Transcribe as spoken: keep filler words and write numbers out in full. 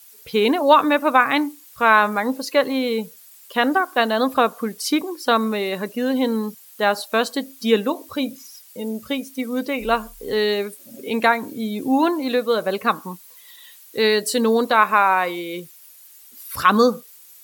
pæne ord med på vejen fra mange forskellige kanter, blandt andet fra Politikken, som øh, har givet hende deres første dialogpris, en pris, de uddeler øh, en gang i ugen i løbet af valgkampen, øh, til nogen, der har øh, fremmet